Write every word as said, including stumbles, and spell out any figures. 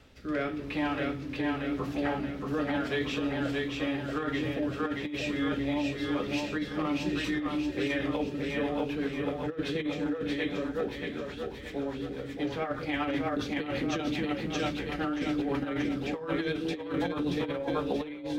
throughout the county, county performed drug interdiction, interdiction, drug enforcement issues, along with street crime issues, and open the door to drug station, drug station for the entire county, entire county, conjunction, conjunction, attorney, coordination, charges, police.